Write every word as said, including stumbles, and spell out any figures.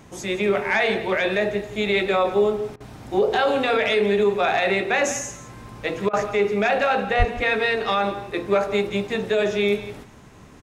سيري وعيب وعلة تكيري دابون وأو نوعي مروفة أري بس اتوقتت مدى در كمان آن اتوقتت ديت الداجي